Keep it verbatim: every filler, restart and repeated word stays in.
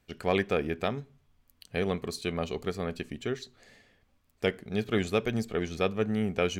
že kvalita je tam, hej, len proste máš okreslené tie features, tak nespravíš za päť dní, spravíš za dva dní, dáš ju